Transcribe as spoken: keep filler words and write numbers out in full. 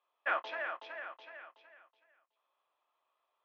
Chill, chill, chill, chill, chill.